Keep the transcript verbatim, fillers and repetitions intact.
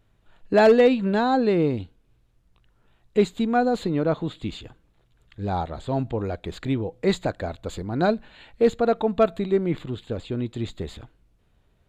La ley Nale. Estimada señora Justicia, la razón por la que escribo esta carta semanal es para compartirle mi frustración y tristeza.